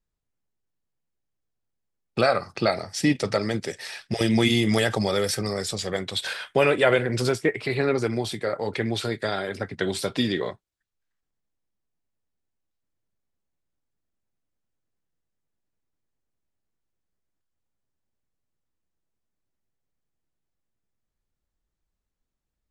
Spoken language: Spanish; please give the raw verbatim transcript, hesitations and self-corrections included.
Claro, claro, sí, totalmente. Muy, muy, muy a como debe ser uno de esos eventos. Bueno, y a ver, entonces, ¿qué, qué géneros de música o qué música es la que te gusta a ti, digo?